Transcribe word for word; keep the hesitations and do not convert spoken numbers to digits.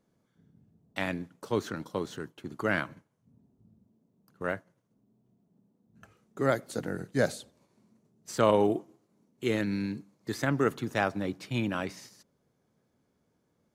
and closer and closer to the ground, correct? Correct, Senator, yes. So in December of two thousand eighteen, I